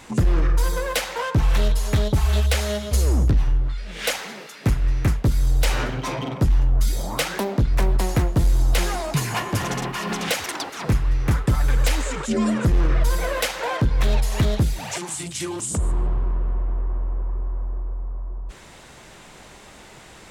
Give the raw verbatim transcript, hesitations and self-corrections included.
Juicy juice.